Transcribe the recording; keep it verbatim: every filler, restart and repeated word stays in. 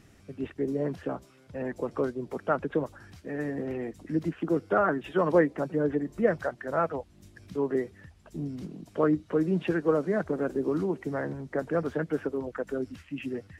e di esperienza eh, qualcosa di importante. Insomma, eh, le difficoltà ci sono. Poi il campionato di Serie B è un campionato dove mh, puoi, puoi vincere con la prima e poi perdere con l'ultima. È un campionato sempre stato un campionato difficile